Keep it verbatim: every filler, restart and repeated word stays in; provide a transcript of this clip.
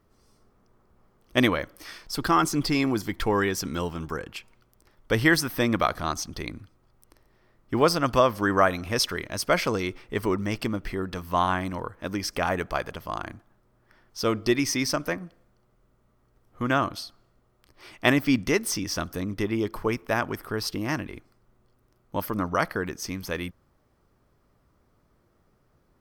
Anyway, so Constantine was victorious at Milvian Bridge. But here's the thing about Constantine. He wasn't above rewriting history, especially if it would make him appear divine or at least guided by the divine. So did he see something? Who knows? And if he did see something, did he equate that with Christianity? Well, from the record, it seems that he